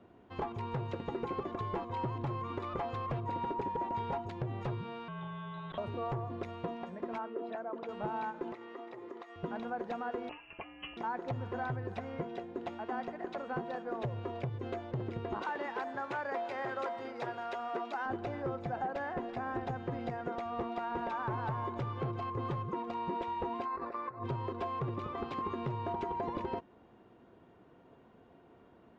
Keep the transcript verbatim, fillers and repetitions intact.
दोस्तों इनकलाबी शहरा मुझे भा अनवर जमाली आकिब मिश्रा मिलसी अदा करे प्रसाद पियो हाले अनवर के रोजियनो बातियो सर खान पियनो